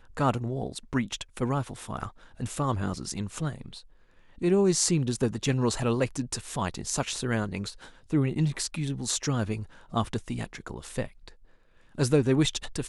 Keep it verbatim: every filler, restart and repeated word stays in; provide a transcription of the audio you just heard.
garden walls breached for rifle fire, and farmhouses in flames. It always seemed as though the generals had elected to fight in such surroundings through an inexcusable striving after theatrical effect, as though they wished to